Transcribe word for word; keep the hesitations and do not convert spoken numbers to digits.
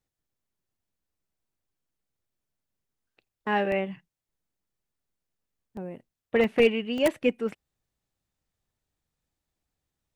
A ver, a ver. ¿Preferirías que tus